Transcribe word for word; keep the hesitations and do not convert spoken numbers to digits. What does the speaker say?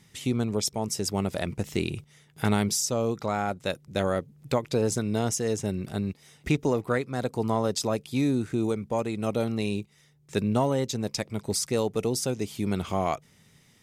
human response is one of empathy. And I'm so glad that there are doctors and nurses and, and people of great medical knowledge like you who embody not only the knowledge and the technical skill, but also the human heart.